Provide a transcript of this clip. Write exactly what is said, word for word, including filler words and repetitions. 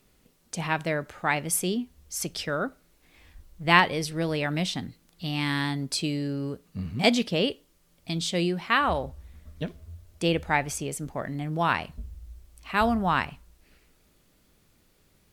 to have their privacy secure. That is really our mission. And to mm-hmm. educate and show you how yep. data privacy is important and why. How and why.